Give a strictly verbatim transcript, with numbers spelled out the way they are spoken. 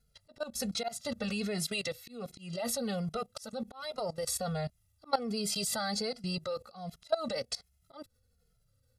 The Pope suggested believers read a few of the lesser-known books of the Bible this summer. Among these he cited the Book of Tobit. On